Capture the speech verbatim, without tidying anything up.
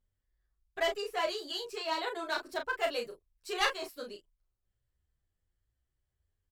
ప్రతిసారి ఏం చెయ్యాలో నువ్వు నాకు చెప్పక్కర్లేదు. చిరాకేస్తుంది.